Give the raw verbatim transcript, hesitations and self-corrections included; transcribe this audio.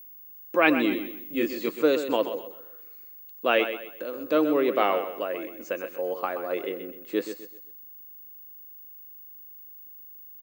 brand new, this is your first model, like, don't, don't worry about, like, zenithal highlighting, just